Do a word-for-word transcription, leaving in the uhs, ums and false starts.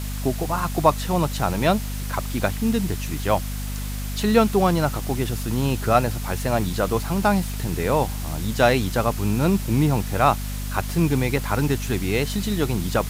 꼬박꼬박 채워넣지 않으면 갚기가 힘든 대출이죠. 칠 년 동안이나 갖고 계셨으니 그 안에서 발생한 이자도 상당했을 텐데요. 이자에 이자가 붙는 복리 형태라 같은 금액의 다른 대출에 비해 실질적인 이자